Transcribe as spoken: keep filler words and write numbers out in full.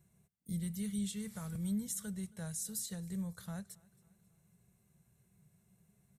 Il est dirigé par le ministre d'État social-démocrate,